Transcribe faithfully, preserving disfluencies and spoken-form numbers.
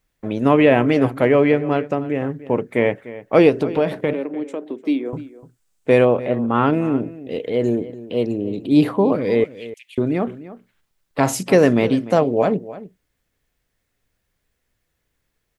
Mi novia y a mí nos cayó bien mal también porque, oye, tú puedes querer mucho a tu tío, pero el man, eh, el, el hijo, eh, Junior, casi que demerita a Walt.